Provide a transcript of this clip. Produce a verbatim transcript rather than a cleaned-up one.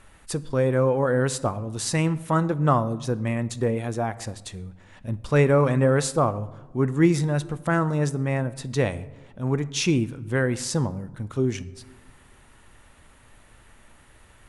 to Plato or Aristotle the same fund of knowledge that man today has access to, and Plato and Aristotle would reason as profoundly as the man of today and would achieve very similar conclusions.